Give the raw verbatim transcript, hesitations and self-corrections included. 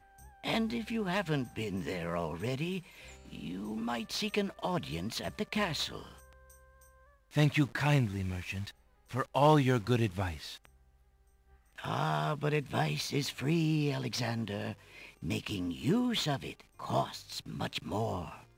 And if you haven't been there already, you might seek an audience at the castle. Thank you kindly, merchant, for all your good advice. Ah, but advice is free, Alexander. Making use of it costs much more.